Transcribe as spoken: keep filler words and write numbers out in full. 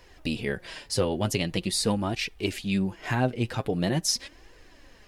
be here. So once again, thank you so much. If you have a couple minutes,